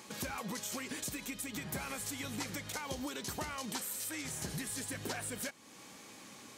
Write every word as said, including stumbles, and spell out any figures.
Without retreat, stick it to your dynasty, you'll leave the coward with a crown deceased. This is that passive